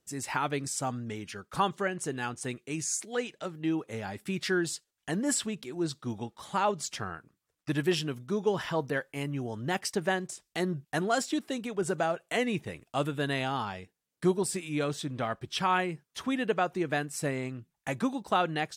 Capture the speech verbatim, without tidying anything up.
is having some major conference announcing a slate of new A I features, and this week it was Google Cloud's turn. The division of Google held their annual Next event, and unless you think it was about anything other than A I, Google C E O Sundar Pichai tweeted about the event saying, "At Google Cloud Next